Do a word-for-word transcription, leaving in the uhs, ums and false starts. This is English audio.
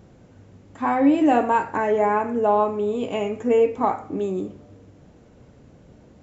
Kari Lemak Ayam Lor Mee and Clay Pot Mee